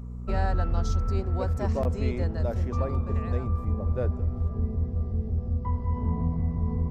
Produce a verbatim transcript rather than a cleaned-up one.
للناشطين وتحديدا ناشطين اثنين في بغداد.